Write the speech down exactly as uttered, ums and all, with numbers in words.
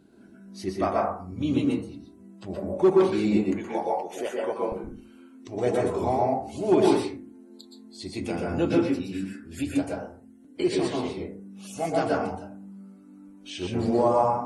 C'est pas mimétisme. Pour copier les plus grands, pour faire comme eux, pour être grand, vous aussi. C'est un objectif vital, essentiel, fondamental. Se mouvoir